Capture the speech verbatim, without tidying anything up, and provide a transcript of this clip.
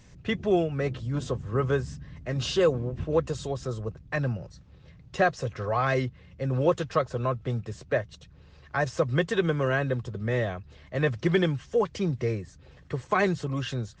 People make use of rivers and share water sources with animals. Taps are dry and water trucks are not being dispatched. I've submitted a memorandum to the mayor and have given him fourteen days to find solutions